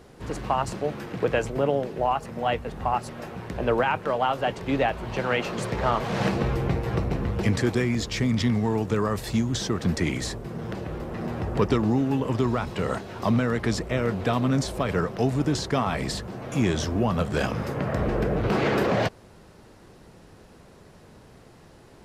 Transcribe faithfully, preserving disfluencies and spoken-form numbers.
as possible with as little loss of life as possible. And the Raptor allows that to do that for generations to come. In today's changing world, there are few certainties. But the rule of the Raptor, America's air dominance fighter over the skies, is one of them.